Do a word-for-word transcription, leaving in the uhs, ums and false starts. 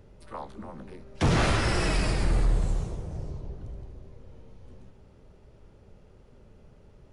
twelve Normandy.